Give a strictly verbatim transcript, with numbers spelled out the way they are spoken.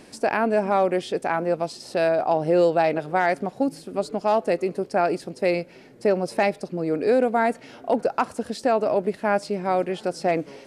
De aandeelhouders, het aandeel was uh, al heel weinig waard, maar goed, het was nog altijd in totaal iets van tweehonderdvijftig miljoen euro waard. Ook de achtergestelde obligatiehouders, dat zijn